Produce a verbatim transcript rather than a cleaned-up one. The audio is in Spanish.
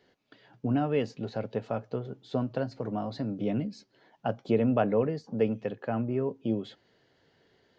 Una vez los artefactos son transformados en bienes, adquieren valores de intercambio y uso.